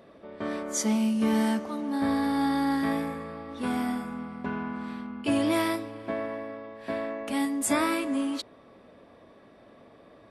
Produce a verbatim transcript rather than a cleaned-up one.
随月光蔓延，依恋跟在你。